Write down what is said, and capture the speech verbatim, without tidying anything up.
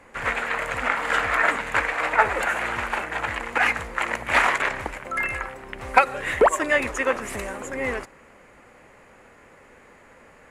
승혁이 찍어주세요. 승혁이가